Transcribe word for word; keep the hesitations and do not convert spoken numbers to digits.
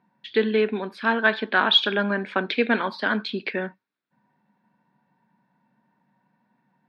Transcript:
Stillleben und zahlreiche Darstellungen von Themen aus der Antike.